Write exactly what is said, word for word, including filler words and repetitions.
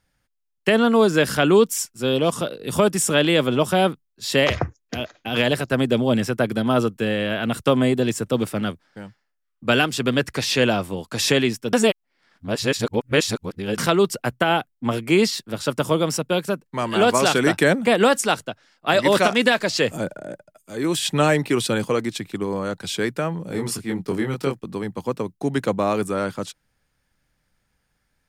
תן לנו איזה חלוץ, זה לא, יכול להיות ישראלי, אבל לא חייב, שהרי עליך תמיד אמרו, אני אעשה את ההקדמה הזאת, הנחתום מעיד על עיסתו בפניו. בלם שבאמת קשה לעבור, קשה להסתדר. זה, חלוץ, אתה מרגיש, ועכשיו אתה יכול גם לספר קצת, מה, מהעבר שלי, כן? כן, לא הצלחת, או תמיד היה קשה. היו שניים, כאילו, שאני יכול להגיד שכאילו היה קשה איתם, היו משחקים טובים יותר, טובים פחות, אבל קוביקה בארץ זה היה אחד ש...